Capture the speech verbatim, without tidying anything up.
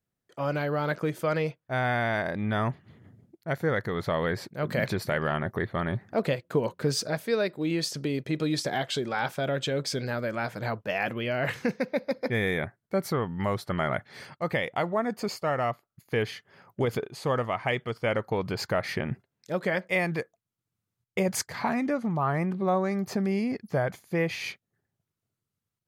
unironically funny? Uh, no. I feel like it was always okay. just ironically funny. Okay, cool. Because I feel like we used to be, people used to actually laugh at our jokes, and now they laugh at how bad we are. yeah, yeah, yeah. That's uh, most of my life. Okay, I wanted to start off, Fish, with sort of a hypothetical discussion. Okay. And it's kind of mind-blowing to me that Fish